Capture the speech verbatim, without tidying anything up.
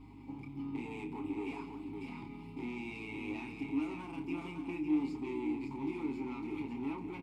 Eh, por idea, por idea. Eh, articulado narrativamente desde, como digo, desde la originalidad, un plan